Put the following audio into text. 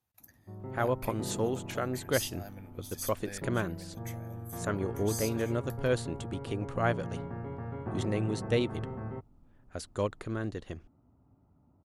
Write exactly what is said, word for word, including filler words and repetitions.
How upon Saul's transgression of the prophet's commands, Samuel ordained another person to be king privately, whose name was David, as God commanded him.